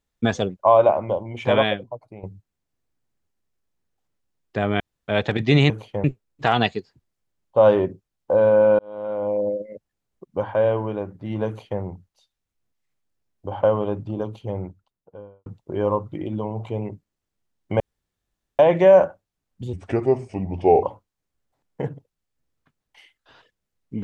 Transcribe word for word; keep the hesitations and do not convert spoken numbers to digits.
مثلا. اه لا، م- مش علاقة تمام. بالحاجتين. تمام. آه طب اديني الخامة. هنت عنها كده. طيب. أه بحاول اديلك هند بحاول اديلك هند أه يا ربي، ايه اللي ممكن. حاجة بتتكتب في البطاقة.